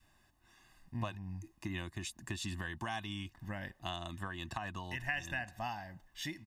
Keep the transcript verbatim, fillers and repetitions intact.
But, mm-hmm. you know, because because she's very bratty. Right. Um, very entitled. It has and, that vibe. She